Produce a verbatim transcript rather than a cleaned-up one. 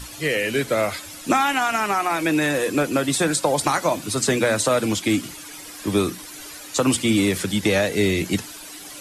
Alle, der... Nej, nej, nej, nej, nej, men øh, når, når de selv står og snakker om det, så tænker jeg, så er det måske, du ved, så er det måske, øh, fordi det er øh, et